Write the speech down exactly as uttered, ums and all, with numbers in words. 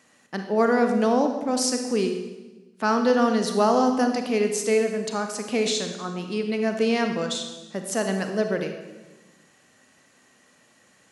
an order of nolle prosequi, founded on his well-authenticated state of intoxication on the evening of the ambush, had set him at liberty.